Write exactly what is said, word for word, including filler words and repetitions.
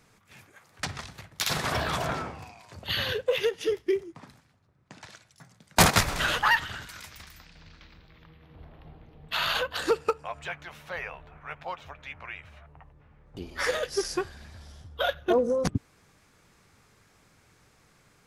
Objective failed. Report for debrief. Jesus. Oh, well.